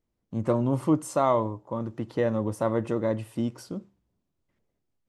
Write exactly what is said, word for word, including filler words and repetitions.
Então, no futsal, quando pequeno, eu gostava de jogar de fixo.